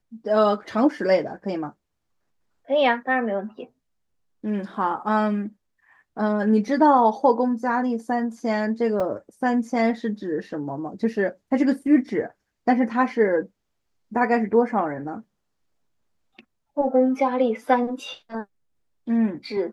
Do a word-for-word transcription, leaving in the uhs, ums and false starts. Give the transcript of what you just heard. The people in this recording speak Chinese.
呃，常识类的，可以吗？可以啊，当然没问题。嗯，好，嗯嗯，你知道后宫佳丽三千这个三千是指什么吗？就是它是个虚指，但是它是大概是多少人呢？后宫佳丽三千，嗯，指